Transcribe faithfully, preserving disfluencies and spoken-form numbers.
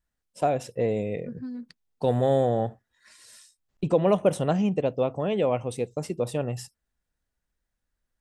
¿sabes? Eh, Ujú. cómo, y cómo los personajes interactúan con ella bajo ciertas situaciones.